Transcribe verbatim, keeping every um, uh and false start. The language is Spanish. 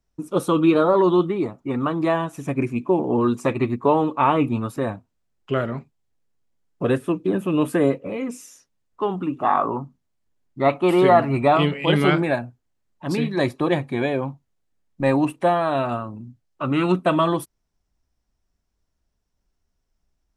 O se olvidará a los dos días y el man ya se sacrificó o sacrificó a alguien, o sea, Claro. por eso pienso, no sé, es complicado. Ya querer Sí. arriesgar, Y, por y eso, más, mira, a mí sí. las historias que veo, me gusta, a mí me gustan más los